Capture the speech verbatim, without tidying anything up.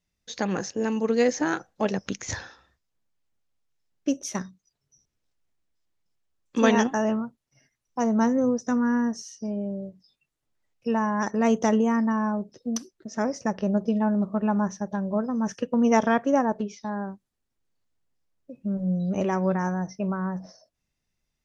gusta más, la hamburguesa o la pizza? Pizza. Sí, a- Bueno, además, además me gusta más eh, la, la italiana, aut- ¿sabes? La que no tiene a lo mejor la masa tan gorda, más que comida rápida, la pizza mm, elaborada, así más.